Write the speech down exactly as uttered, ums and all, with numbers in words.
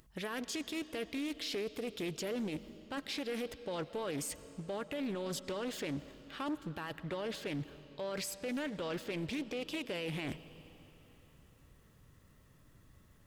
राज्य के तटीय क्षेत्र के जल में पक्ष रहित porpoise, bottle knows dolphin, humpback dolphin और स्पिनर डॉल्फिन भी देखे गए हैं।